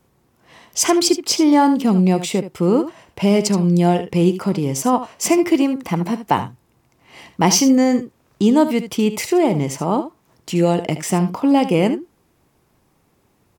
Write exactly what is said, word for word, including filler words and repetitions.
삼십칠 년 경력 셰프 배정열 베이커리에서 생크림 단팥빵, 맛있는 이너뷰티 트루엔에서 듀얼 액상 콜라겐,